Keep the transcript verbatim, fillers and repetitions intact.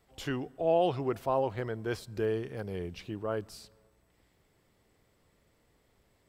to all who would follow him in this day and age. He writes,